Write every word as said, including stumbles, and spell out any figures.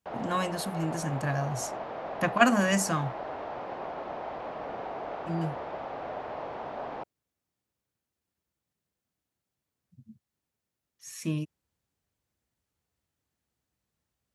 no vendo suficientes entradas. ¿Te acuerdas de eso? Sí. Sí,